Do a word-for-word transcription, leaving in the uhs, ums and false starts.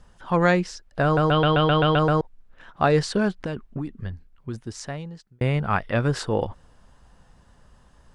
Horace L. I assert that Whitman was the sanest man I ever saw.